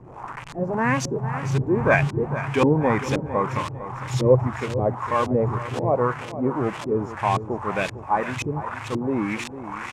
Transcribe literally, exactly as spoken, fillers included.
As an acid, to do that, it donates that proton. So if you could bicarbonate with water, it will, it is possible for that hydrogen to leave